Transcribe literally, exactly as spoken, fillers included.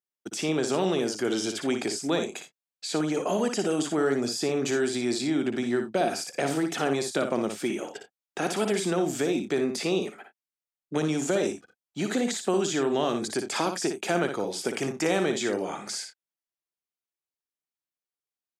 The team is only as good as its weakest link. So you owe it to those wearing the same jersey as you to be your best every time you step on the field. That's why there's no vape in team. When you vape, you can expose your lungs to toxic chemicals that can damage your lungs.